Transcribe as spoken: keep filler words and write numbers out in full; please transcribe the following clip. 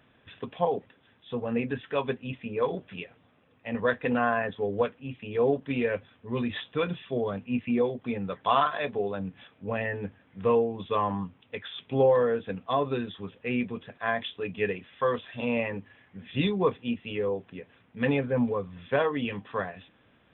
It's the Pope. So when they discovered Ethiopia and recognized, well, what Ethiopia really stood for in Ethiopia in the Bible, and when those um, explorers and others was able to actually get a first-hand view of Ethiopia, many of them were very impressed.